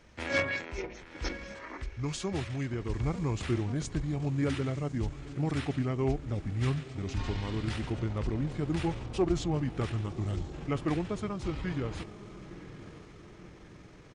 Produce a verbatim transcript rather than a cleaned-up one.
No somos muy de adornarnos, pero en este Día Mundial de la Radio hemos recopilado la opinión de los informadores de COPE en la provincia de Lugo sobre su hábitat natural. Las preguntas eran sencillas.